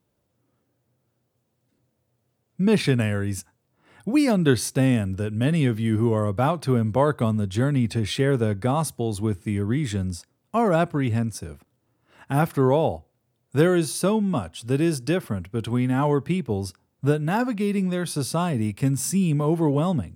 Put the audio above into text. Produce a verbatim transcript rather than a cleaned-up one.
Missionaries. We understand that many of you who are about to embark on the journey to share the Gospels with the Aresians are apprehensive. After all, there is so much that is different between our peoples that navigating their society can seem overwhelming.